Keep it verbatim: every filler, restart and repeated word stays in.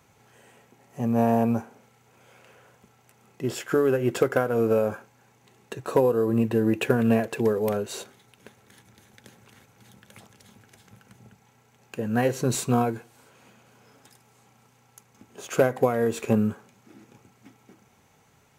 And then the screw that you took out of the decoder, we need to return that to where it was. Okay, nice and snug. These track wires can